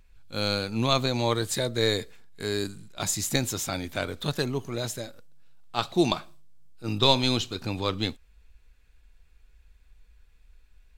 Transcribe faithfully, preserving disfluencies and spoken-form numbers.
nu avem o rețea de asistență sanitară. Toate lucrurile astea, acum, în două mii unsprezece, când vorbim,